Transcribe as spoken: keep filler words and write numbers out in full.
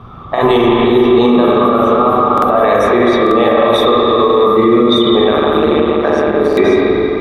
and it is in the production of other acids may also produce mineralic acidosis.